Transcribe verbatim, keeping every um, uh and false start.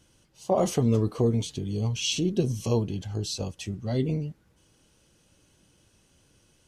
Far from the recording studio, she devoted herself to writing